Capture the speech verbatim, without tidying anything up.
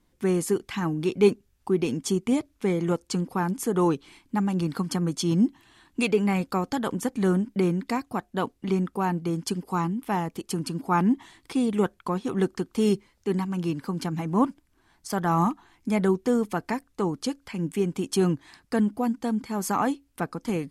về dự thảo nghị định quy định chi tiết về luật chứng khoán sửa đổi năm hai nghìn không trăm mười chín. Nghị định này có tác động rất lớn đến các hoạt động liên quan đến chứng khoán và thị trường chứng khoán khi luật có hiệu lực thực thi từ năm hai nghìn không trăm hai mươi mốt. Do đó, nhà đầu tư và các tổ chức thành viên thị trường cần quan tâm theo dõi và có thể